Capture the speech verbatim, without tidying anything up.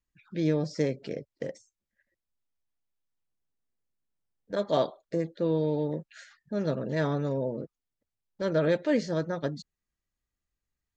美容整形って。なんか、えっと、なんだろうね、あの、なんだろう、やっぱりさ、なんか